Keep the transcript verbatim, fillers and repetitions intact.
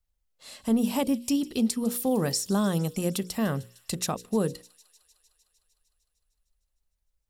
and he headed deep into a forest lying at the edge of town to chop wood.